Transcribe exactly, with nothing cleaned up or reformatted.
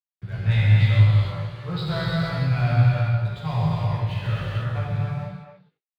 that name. So we'll start in uh, the tall picture.